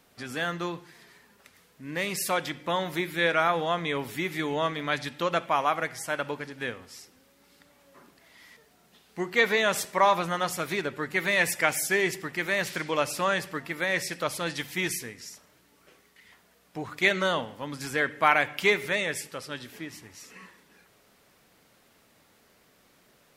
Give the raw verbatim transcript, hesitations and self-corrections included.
dizendo: nem só de pão viverá o homem, ou vive o homem, mas de toda a palavra que sai da boca de Deus. Por que vêm as provas na nossa vida? Por que vem a escassez? Por que vem as tribulações? Por que vem as situações difíceis? Por que não? Vamos dizer, para que vêm as situações difíceis?